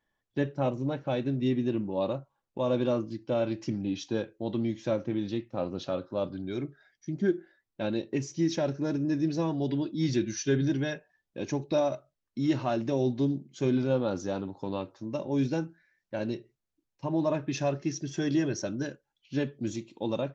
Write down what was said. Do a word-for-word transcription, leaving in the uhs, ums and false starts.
Rap tarzına kaydım diyebilirim bu ara. Bu ara birazcık daha ritimli, işte modumu yükseltebilecek tarzda şarkılar dinliyorum. Çünkü yani eski şarkıları dinlediğim zaman modumu iyice düşürebilir ve ya çok da iyi halde olduğum söylenemez yani bu konu hakkında. O yüzden yani tam olarak bir şarkı ismi söyleyemesem de rap müzik olarak